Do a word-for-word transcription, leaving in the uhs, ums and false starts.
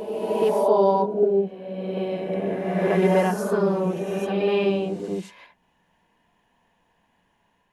ter foco, é, para liberação de pensamentos.